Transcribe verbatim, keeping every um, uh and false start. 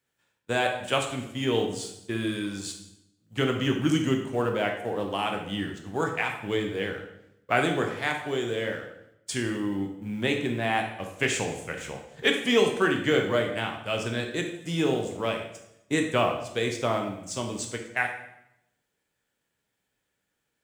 that Justin Fields is going to be a really good quarterback for a lot of years. We're halfway there. I think we're halfway there to making that official official. It feels pretty good right now, doesn't it? It feels right. It does, based on some of the spectacular